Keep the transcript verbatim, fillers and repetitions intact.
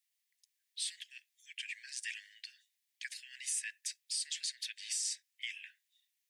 cent trois route du Mas des Landes, quatre-vingt-dix-sept, cent soixante-dix, Isle